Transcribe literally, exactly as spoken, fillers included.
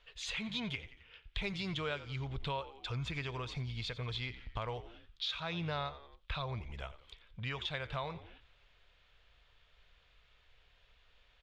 생긴 게 텐진 조약 이후부터 전 세계적으로 생기기 시작한 것이 바로 차이나타운입니다. 뉴욕 차이나타운